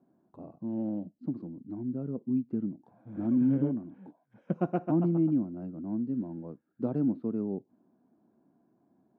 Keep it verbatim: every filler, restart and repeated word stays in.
か、うん、そもそもなんであれは浮いてるのか、何色なのかアニメにはないがなんで漫画誰もそれを